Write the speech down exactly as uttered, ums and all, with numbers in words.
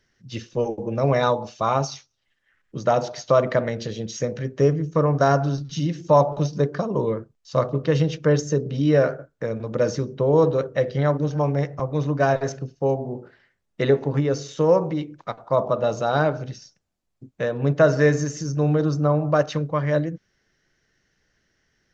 de fogo não é algo fácil. Os dados que historicamente a gente sempre teve foram dados de focos de calor. Só que o que a gente percebia eh, no Brasil todo é que em alguns momentos, alguns lugares que o fogo ele ocorria sob a copa das árvores, eh, muitas vezes esses números não batiam com a realidade.